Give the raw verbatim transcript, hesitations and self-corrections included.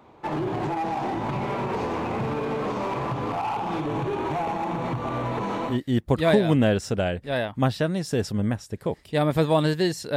I, i portioner ja, ja. sådär. Ja, ja. Man känner sig som en mästerkock. Ja, men för att vanligtvis